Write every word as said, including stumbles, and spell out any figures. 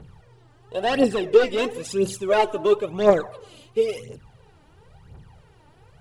And that is a big emphasis throughout the book of Mark. He,